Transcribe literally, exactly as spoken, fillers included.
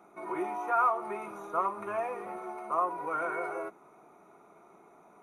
We shall meet someday, somewhere.